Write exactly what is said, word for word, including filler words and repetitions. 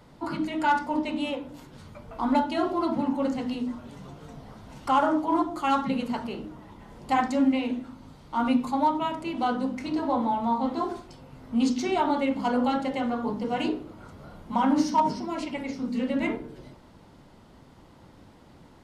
ক্ষেত্রে কাজ করতে গিয়ে আমরা কেউ কোনো ভুল করে থাকি, কারোর কোনো খারাপ লেগে থাকে, তার জন্যে আমি ক্ষমা প্রার্থী বা দুঃখিত বা মর্মাহত। নিশ্চয়ই আমাদের ভালো কাজ যাতে আমরা করতে পারি, মানুষ সবসময় সেটাকে শুধরে দেবেন।